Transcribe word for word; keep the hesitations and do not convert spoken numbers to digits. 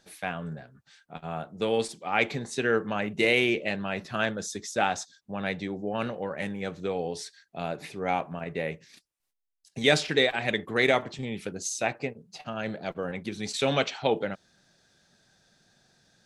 found them. Uh, those, I consider my day and my time a success when I do one or any of those uh, throughout my day. Yesterday, I had a great opportunity for the second time ever, and it gives me so much hope. And